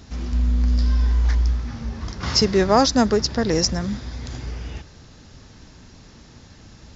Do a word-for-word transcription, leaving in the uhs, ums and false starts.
тебе важно быть полезным